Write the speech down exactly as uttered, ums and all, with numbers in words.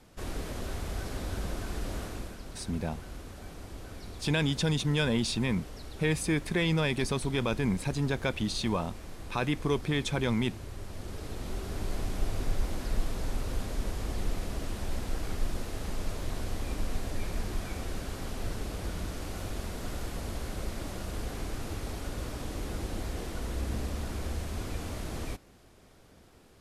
지난 이천이십 년 A씨는 헬스 트레이너에게서 소개받은 사진작가 B씨와 바디 프로필 촬영 및